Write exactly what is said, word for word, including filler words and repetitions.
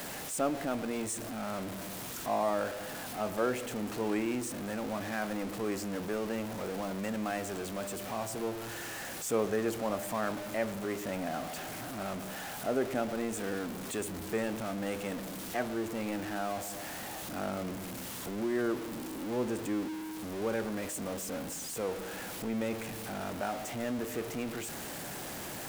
Some companies um, are averse to employees, and they don't want to have any employees in their building, or they want to minimize it as much as possible. So they just want to farm everything out. Um, other companies are just bent on making everything in-house. Um, we're, we'll just do whatever makes the most sense. So we make uh, about ten to fifteen percent.